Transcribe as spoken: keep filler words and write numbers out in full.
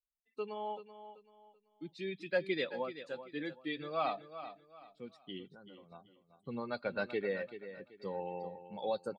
トのうちうちだけで終わっちゃってるっていうのが、正直、なんだろうな、その中だけで、えっと、まあ、終わっちゃっ